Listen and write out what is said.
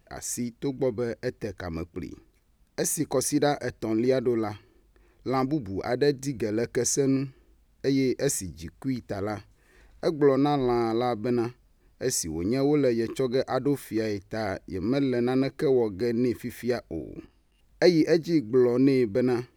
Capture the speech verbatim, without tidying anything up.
asi togbɔ be ete kame kpli. Esi kɔsiɖa etɔ̃lia ɖo la, lã bubu aɖe di ge le kese nu eye esi dzi kui ta la, egblɔ na lã la bena esi wònye wole ye tsɔ ge aɖo fiae ta yemele naneke wɔ ge nɛ fifia o. Eyi edzi gblɔ nɛ bena